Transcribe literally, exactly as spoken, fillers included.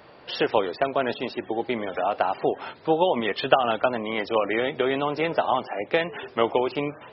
是否有相关的讯息，不过并没有得到答复。不过我们也知道呢，刚才您也说，刘刘延东今天早上才跟美国国务卿